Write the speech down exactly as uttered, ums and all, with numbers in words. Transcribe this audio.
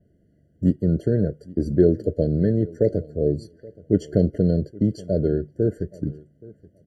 The Internet is built upon many protocols which complement each other perfectly.